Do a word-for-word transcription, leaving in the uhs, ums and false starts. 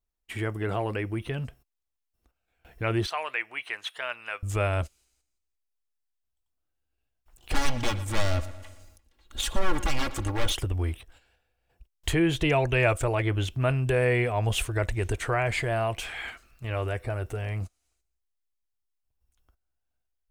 Did you have a good holiday weekend? You know, these holiday weekends kind of, uh, kind of, uh, screw everything up for the rest of the week. Tuesday all day, I felt like it was Monday. Almost forgot to get the trash out. You know, that kind of thing.